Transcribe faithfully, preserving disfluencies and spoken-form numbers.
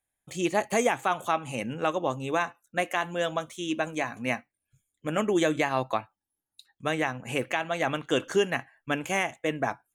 ทีถ้าถ้าอยากฟังความเห็นเราก็บอกงี้ว่าในการเมืองบางทีบางอย่างเนี่ยมันต้องดูยาวๆก่อนบางอย่างเหตุการณ์บางอย่างมันเกิดขึ้นน่ะมันแค่เป็นแบบ